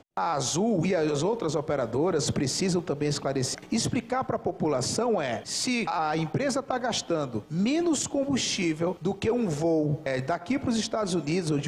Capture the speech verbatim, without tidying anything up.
A Azul e as outras operadoras precisam também esclarecer. Explicar para a população é, se a empresa está gastando menos combustível do que um voo é, daqui para os Estados Unidos ou de